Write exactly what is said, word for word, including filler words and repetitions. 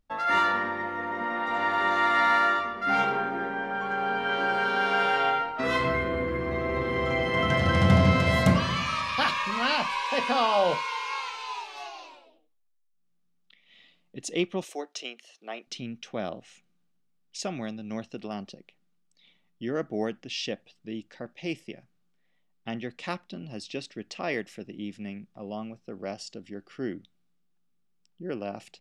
Pickle! It's April fourteenth, nineteen twelve, somewhere in the North Atlantic. You're aboard the ship, the Carpathia, and your captain has just retired for the evening along with the rest of your crew. You're left